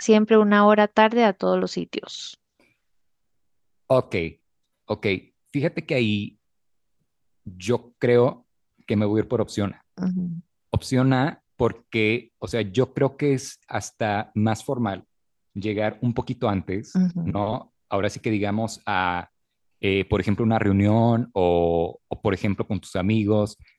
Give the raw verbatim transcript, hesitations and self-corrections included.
siempre una hora tarde a todos los sitios. Ok, ok. Fíjate que ahí yo creo que me voy a ir por opción A. Ujú. Opción A, porque, o sea, yo creo que es hasta más formal llegar un poquito antes, Ujú. ¿no? Ahora sí que digamos a, eh, por ejemplo, una reunión o, o, por ejemplo, con tus amigos,